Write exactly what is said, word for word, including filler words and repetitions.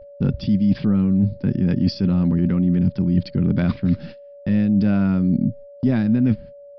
the T V throne that you, that you sit on, where you don't even have to leave to go to the bathroom. And um, yeah, and then the